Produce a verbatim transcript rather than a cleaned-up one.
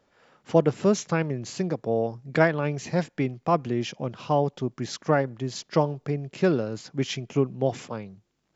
For the first time in Singapore, guidelines have been published on how to prescribe these strong painkillers, which include morphine.